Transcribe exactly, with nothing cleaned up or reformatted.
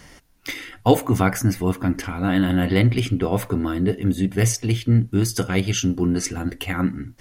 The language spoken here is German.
Aufgewachsen ist Wolfgang Thaler in einer ländlichen Dorfgemeinde im südwestlichen österreichischen Bundesland Kärnten.